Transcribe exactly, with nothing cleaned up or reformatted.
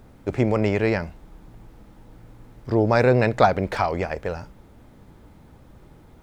หรือพิมพ์วันนี้หรือยังรู้ไหมเรื่องนั้นกลายเป็นข่าวใหญ่ไปแล้ว